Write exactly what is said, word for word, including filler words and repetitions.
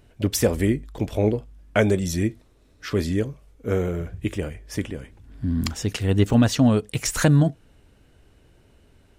d'observer, comprendre, analyser, choisir, euh, éclairer, s'éclairer. Mmh, s'éclairer. Des formations euh, extrêmement